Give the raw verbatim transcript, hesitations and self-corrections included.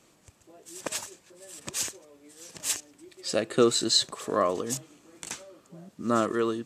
Psychosis Crawler. Not really